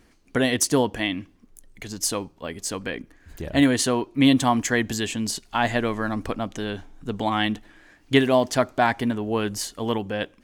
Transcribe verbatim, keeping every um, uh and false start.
but it's still a pain because it's so like it's so big. Yeah. Anyway, so me and Tom trade positions. I head over and I'm putting up the, the blind, get it all tucked back into the woods a little bit.